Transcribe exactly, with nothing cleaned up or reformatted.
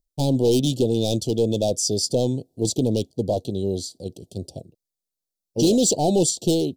Tom Brady getting entered into that system was going to make the Buccaneers like a contender. Okay. Jameis almost carried